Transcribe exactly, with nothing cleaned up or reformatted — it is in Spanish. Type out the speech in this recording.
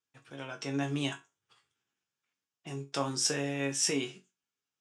pero la tienda es mía. Entonces, sí.